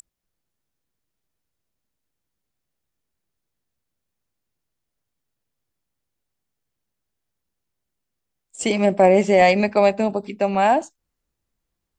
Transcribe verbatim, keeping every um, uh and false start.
Sí, me parece. Ahí me comentas un poquito más